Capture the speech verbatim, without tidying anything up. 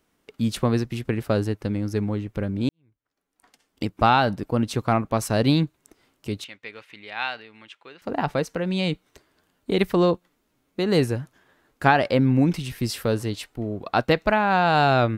E tipo, uma vez eu pedi pra ele fazer também uns emojis pra mim. E pá, quando tinha o canal do Passarinho, que eu tinha pego afiliado e um monte de coisa, eu falei, ah, faz pra mim aí. E ele falou, beleza. Cara, é muito difícil de fazer, tipo, até pra...